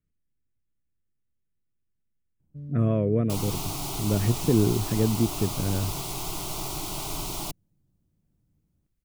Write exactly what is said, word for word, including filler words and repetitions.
اه وانا برضه بحس الحاجات دي بتبقى